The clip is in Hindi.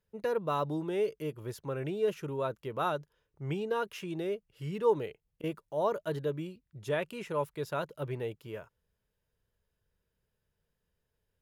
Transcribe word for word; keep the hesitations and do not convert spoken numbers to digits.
पेंटर बाबू में एक विस्मरणीय शुरुआत के बाद, मीनाक्षी ने हीरो में एक और अजनबी जैकी श्रॉफ़ के साथ अभिनय किया।